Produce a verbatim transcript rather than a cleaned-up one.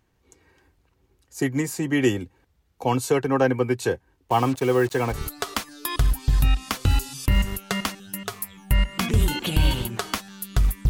Sydney C B ഡിയിൽ കോൺസേർട്ടിനോടനുബന്ധിച്ച് പണം ചെലവഴിച്ച കണക്ക്